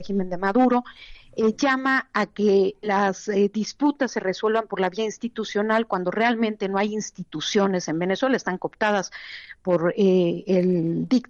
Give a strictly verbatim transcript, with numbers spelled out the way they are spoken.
régimen de Maduro, eh, llama a que las eh, disputas se resuelvan por la vía institucional cuando realmente no hay instituciones en Venezuela, están cooptadas por eh, el dictador